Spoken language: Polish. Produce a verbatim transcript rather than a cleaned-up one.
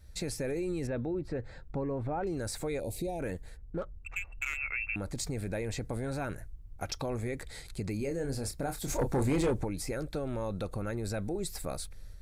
Seryjni zabójcy polowali na swoje ofiary, no, automatycznie wydają się powiązane. Aczkolwiek, kiedy jeden ze sprawców opowiedział policjantom o dokonaniu zabójstwa,